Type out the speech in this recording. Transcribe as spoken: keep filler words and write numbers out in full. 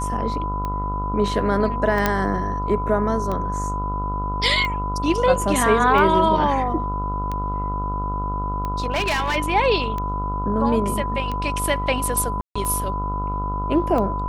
mensagem me chamando pra ir pro Amazonas. Que legal! Passar seis meses lá. Que legal, mas e aí? No Como que você pensa, o que, que você pensa sobre isso? Então,